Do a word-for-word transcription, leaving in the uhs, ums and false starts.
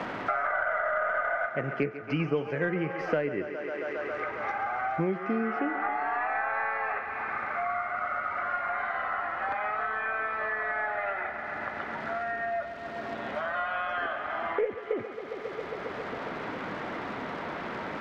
And it gets Diesel very excited. Hi, Diesel.